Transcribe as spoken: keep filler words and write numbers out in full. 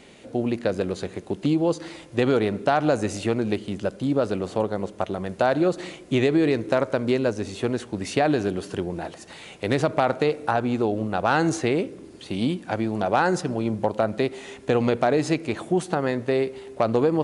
públicas de los ejecutivos, debe orientar las decisiones legislativas de los órganos parlamentarios y debe orientar también las decisiones judiciales de los tribunales. En esa parte ha habido un avance, sí, ha habido un avance muy importante, pero me parece que justamente cuando vemos